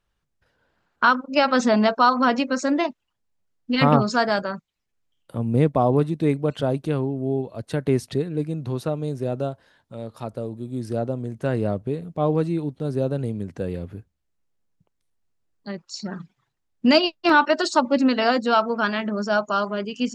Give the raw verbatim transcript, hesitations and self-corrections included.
आपको क्या पसंद है, पाव भाजी पसंद है या हाँ। डोसा ज्यादा? अ, मैं पाव भाजी तो एक बार ट्राई किया हूँ, वो अच्छा टेस्ट है, लेकिन डोसा में ज़्यादा अ, खाता हूँ क्योंकि ज़्यादा मिलता है यहाँ पे, पाव भाजी उतना ज़्यादा नहीं मिलता है यहाँ पे। अच्छा। नहीं, यहाँ पे तो सब कुछ मिलेगा जो आपको खाना है, डोसा पाव भाजी, किसी